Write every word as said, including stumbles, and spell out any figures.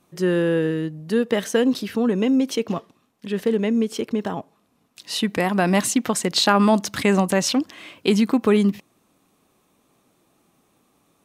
de deux personnes qui font le même métier que moi. Je fais le même métier que mes parents. Super, bah merci pour cette charmante présentation. Et du coup, Pauline,